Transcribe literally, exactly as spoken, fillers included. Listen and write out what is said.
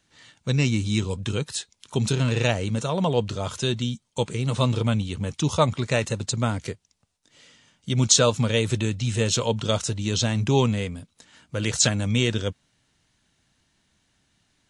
Wanneer je hierop drukt, komt er een rij met allemaal opdrachten die op een of andere manier met toegankelijkheid hebben te maken. Je moet zelf maar even de diverse opdrachten die er zijn doornemen. Wellicht zijn er meerdere.